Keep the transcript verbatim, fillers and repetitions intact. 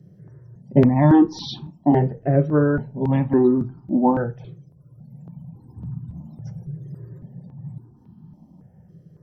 inerrant and ever-living Word.